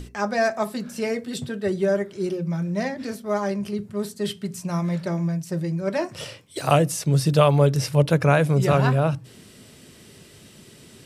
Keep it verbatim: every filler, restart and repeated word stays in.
Aber offiziell bist du der Jörg Edelmann, ne? Das war eigentlich bloß der Spitzname damals ein wenig, oder? Ja, jetzt muss ich da mal das Wort ergreifen und ja. sagen, ja,